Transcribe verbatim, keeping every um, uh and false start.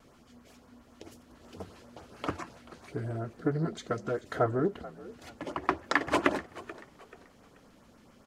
Okay, I've pretty much got that covered.